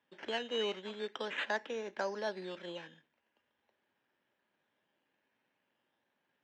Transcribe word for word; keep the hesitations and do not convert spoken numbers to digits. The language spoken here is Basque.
Ekialde hurbileko xake eta ula bihurrian.